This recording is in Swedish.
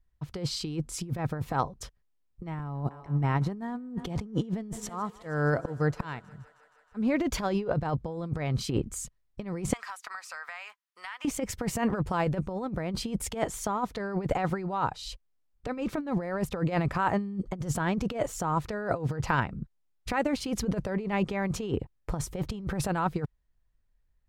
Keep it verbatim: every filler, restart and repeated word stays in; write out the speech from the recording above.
softest sheets you've ever felt. Now, imagine them getting even softer over time. I'm here to tell you about Boll and Branch sheets. In a recent customer survey, ninety-six percent replied that Boll and Branch sheets get softer with every wash. They're made from the rarest organic cotton and designed to get softer over time. Try their sheets with a thirty-night guarantee, plus fifteen percent off your